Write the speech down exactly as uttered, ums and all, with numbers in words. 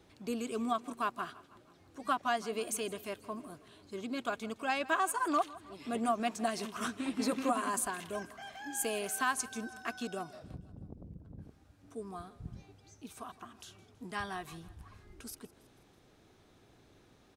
délire. Et moi, pourquoi pas? Pourquoi pas, je vais essayer de faire comme eux. Je lui dis, mais toi, tu ne croyais pas à ça, non? Mais non, maintenant, je crois, je crois à ça. Donc, c'est ça, c'est une acquis. Donc, pour moi, il faut apprendre. Dans la vie, tout ce que